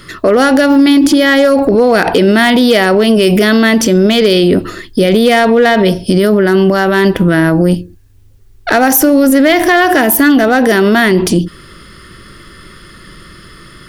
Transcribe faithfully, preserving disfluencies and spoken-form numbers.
olwa gavumenti yaayo okubowa emmaali yaabwe ng'egamba nti emmere eyo yali ya bulabe eri obulamu bw'abantu baabwe. Abasuubuzi beekalakaasa nga bagamba nti